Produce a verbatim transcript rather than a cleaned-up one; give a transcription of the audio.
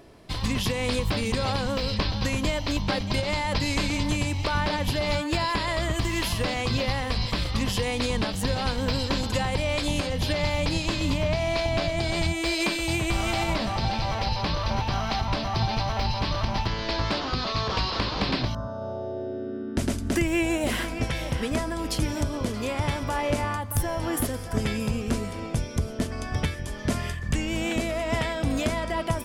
Движение вперед, да нет ни победы, ни поражения. Движение, движение на взлет, горение, жжение. Ты меня научил не бояться высоты. Ты мне доказал,